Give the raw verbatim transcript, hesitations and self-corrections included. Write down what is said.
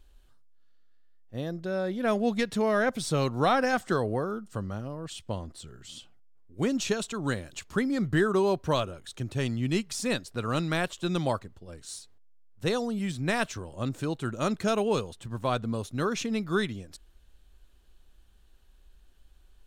And, uh, you know, we'll get to our episode right after a word from our sponsors. Winchester Ranch premium beard oil products contain unique scents that are unmatched in the marketplace. They only use natural, unfiltered, uncut oils to provide the most nourishing ingredients